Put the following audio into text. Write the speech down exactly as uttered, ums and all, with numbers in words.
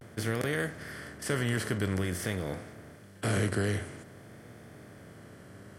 earlier, Seven Years could have been the lead single. I agree.